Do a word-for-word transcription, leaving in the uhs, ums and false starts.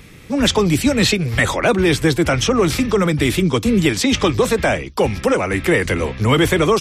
Unas condiciones inmejorables desde tan solo el cinco coma noventa y cinco T I M y el seis coma doce T A E. Compruébalo y créetelo. nueve cero dos